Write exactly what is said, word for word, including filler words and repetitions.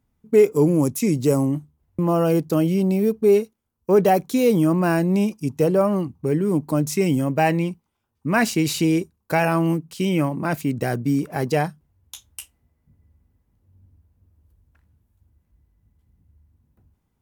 pé òun ò tíì jẹun. Ìmọ̀ràn ìtàn yìí ni wípé ó dáa kí èèyàn máa ní ìtẹ́lọ́rùn pẹ̀lú nǹkan tí èèyàn bá ní. Má ṣe ṣe karahun kíyàn má fi dàbí ajá.